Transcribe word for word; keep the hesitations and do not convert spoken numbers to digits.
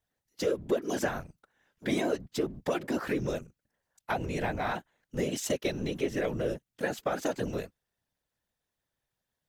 जोबोद मोजां, बेयो जोबोद गोख्रैमोन। आंनि राङा नै सेकेन्डनि गेजेरावनो ट्रेन्सफार जादोंमोन।